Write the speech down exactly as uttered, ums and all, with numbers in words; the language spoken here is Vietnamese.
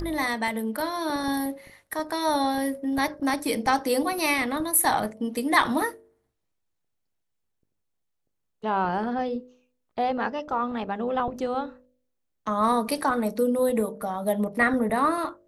nên là bà đừng có ờ, có có ờ, nói nói chuyện to tiếng quá nha, nó nó sợ tiếng động á. Trời ơi, ê mà cái con này bà nuôi lâu chưa? Ờ, cái con này tôi nuôi được ờ, gần một năm rồi đó.